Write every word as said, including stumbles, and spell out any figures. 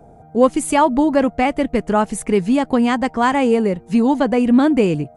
O oficial búlgaro Peter Petrov escrevia à cunhada Clara Eller, viúva da irmã dele.